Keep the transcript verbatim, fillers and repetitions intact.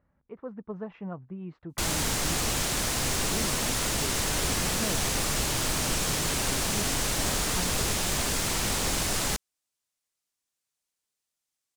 It was the possession of these two kinds of people.